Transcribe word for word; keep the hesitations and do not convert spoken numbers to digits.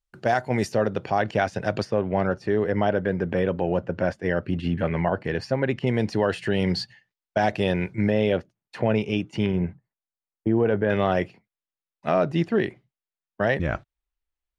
back when we started the podcast in episode one or two, it might have been debatable what the best A R P G on the market. If somebody came into our streams back in May of twenty eighteen, we would have been like, oh, D three, right? Yeah.